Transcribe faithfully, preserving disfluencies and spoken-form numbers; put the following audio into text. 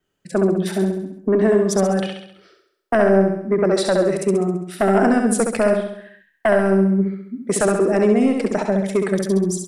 يهتموا بالفن، منها إنه صغار آه ببلش هذا الاهتمام. فأنا بتذكر بسبب الأنمي كنت أحضر كتير كرتونز،